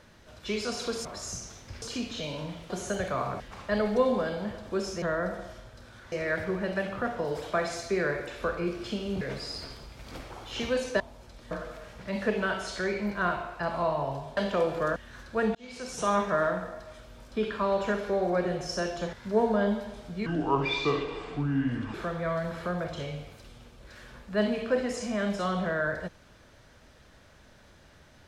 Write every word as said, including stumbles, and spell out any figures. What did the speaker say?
Jesus was teaching the synagogue, and a woman was there, there who had been crippled by spirit for eighteen years. She was bent over and could not straighten up at all. Bent over. When Jesus saw her, he called her forward and said to her, "Woman, you are set free from your infirmity." Then he put his hands on her and